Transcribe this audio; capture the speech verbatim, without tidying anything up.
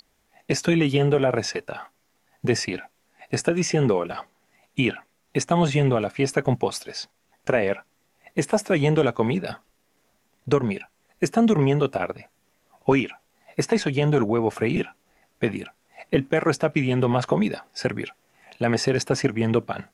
Estoy leyendo la receta. Decir. Está diciendo hola. Ir. Estamos yendo a la fiesta con postres. Traer. Estás trayendo la comida. Dormir. Están durmiendo tarde. Oír. Estáis oyendo el huevo freír. Pedir. El perro está pidiendo más comida. Servir. La mesera está sirviendo pan.